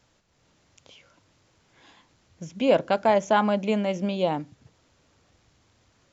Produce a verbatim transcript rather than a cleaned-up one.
сбер какая самая длинная змея